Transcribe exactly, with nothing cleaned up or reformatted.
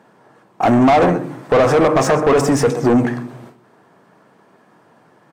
a mi madre por hacerla pasar por esta incertidumbre.